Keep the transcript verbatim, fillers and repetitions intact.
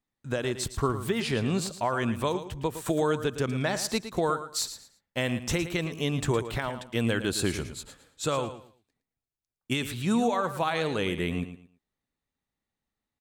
that its provisions are invoked before the domestic courts and taken into account in their decisions. So, if you are violating